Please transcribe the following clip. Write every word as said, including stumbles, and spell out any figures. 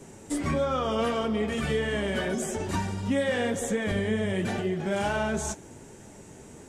Πονηριές και σε κοιτάς.